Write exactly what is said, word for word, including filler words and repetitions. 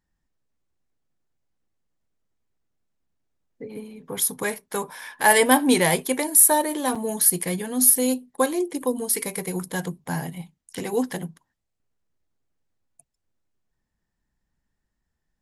Sí, por supuesto. Además, mira, hay que pensar en la música. Yo no sé cuál es el tipo de música que te gusta a tus padres, que le gustan.